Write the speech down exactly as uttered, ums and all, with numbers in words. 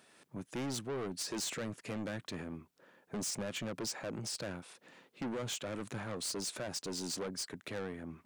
With these words his strength came back to him, and snatching up his hat and staff, he rushed out of the house as fast as his legs could carry him.